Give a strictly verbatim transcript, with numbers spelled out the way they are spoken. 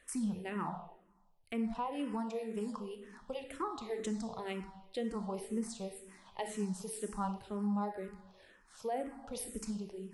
see him now. And Patty, wondering vaguely what had come to her gentle-eyed, gentle-voiced mistress, as he insisted upon calling Margaret, fled precipitately.